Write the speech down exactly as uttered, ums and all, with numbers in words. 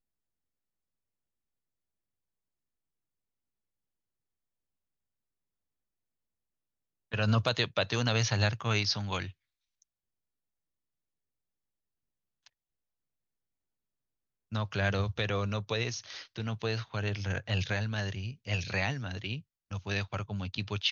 Pero no pateó, pateó una vez al arco e hizo un gol. No, claro, pero no puedes, tú no puedes jugar el, Re- el Real Madrid, el Real Madrid no puede jugar como equipo